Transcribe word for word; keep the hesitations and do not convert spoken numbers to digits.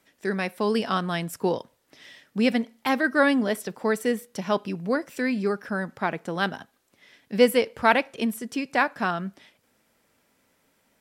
through my Foley online school. We have an ever-growing list of courses to help you work through your current product dilemma. Visit product institute dot com